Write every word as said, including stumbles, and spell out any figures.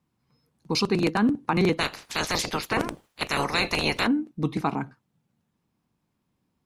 Gozotegietan panelletak saltzen zituzten eta urdaitegietan butifarrak.